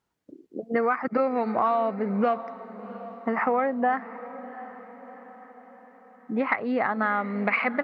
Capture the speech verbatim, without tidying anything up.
لوحدهم آه بالضبط. الحوار ده دي حقيقة أنا باحب